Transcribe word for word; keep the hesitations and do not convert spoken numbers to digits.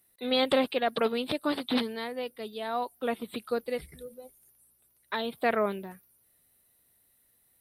Mientras que la Provincia Constitucional del Callao clasificó tres clubes a esta ronda.